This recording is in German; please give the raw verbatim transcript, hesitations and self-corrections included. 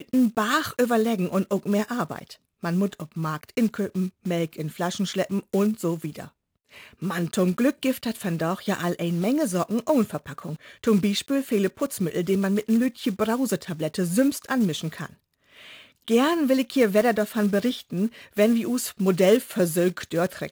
Ein Bach überlegen und auch mehr Arbeit. Man muss auf Markt inköpen, Melk in Flaschen schleppen und so wieder. Man, zum Glück gibt hat van doch ja all ein Menge Socken ohne Verpackung. Zum Beispiel viele Putzmittel, die man mit n Lütje Brausetablette sümmst anmischen kann. Gern will ich hier wieder davon berichten, wenn wir us Modellversölk dörtrek